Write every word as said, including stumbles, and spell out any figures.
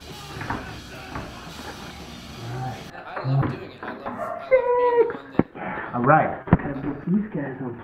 I love doing it. I love, I love being the one that... All right. Gotta put these guys on.